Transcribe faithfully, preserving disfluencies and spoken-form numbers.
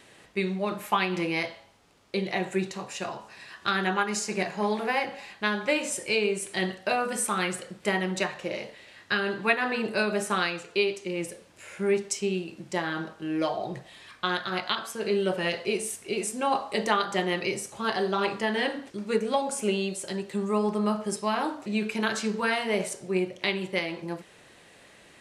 been want finding it in every Topshop, and I managed to get hold of it. Now this is an oversized denim jacket, and when I mean oversized, it is pretty damn long. I absolutely love it. It's it's not a dark denim, it's quite a light denim with long sleeves, and you can roll them up as well. You can actually wear this with anything.